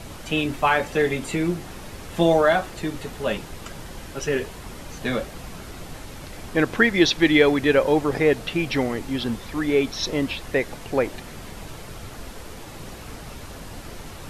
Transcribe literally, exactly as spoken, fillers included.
Team five thirty-two, four F, tube to plate. Let's hit it. Let's do it. In a previous video, we did an overhead T-joint using three eighths inch thick plate.